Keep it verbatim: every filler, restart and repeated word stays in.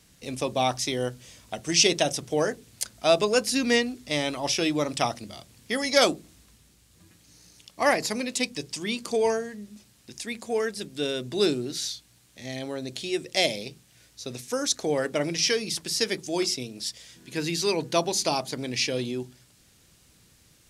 info box here. I appreciate that support. Uh, but let's zoom in and I'll show you what I'm talking about. Here we go. All right, so I'm going to take the three chord, the three chords of the blues, and we're in the key of A. So the first chord, but I'm going to show you specific voicings because these little double stops I'm going to show you